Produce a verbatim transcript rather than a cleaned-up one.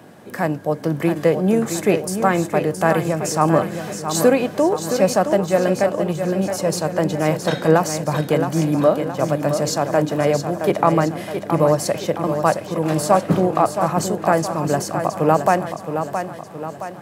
kan portal berita New Straits Times pada tarikh yang sama. Story itu siasatan dijalankan oleh Unit Siasatan Jenayah Terkelas bahagian D lima Jabatan Siasatan Jenayah Bukit Aman di bawah Seksyen empat kurungan satu Akta Hasutan seribu sembilan ratus empat puluh lapan.